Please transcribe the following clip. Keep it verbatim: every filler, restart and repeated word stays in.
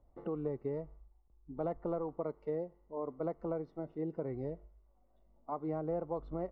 Tool लेके black colour ऊपर रखे और ब्लैक कलर इसमें फिल करेंगे। अब यहाँ लेयर बॉक्स में